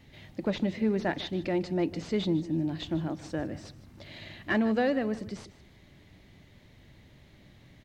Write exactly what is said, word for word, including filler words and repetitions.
the question of who was actually going to make decisions in the National Health Service. And although there was a dis-